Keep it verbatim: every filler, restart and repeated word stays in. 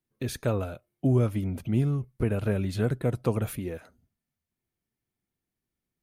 Escala u a vint mil per a realitzar cartografia.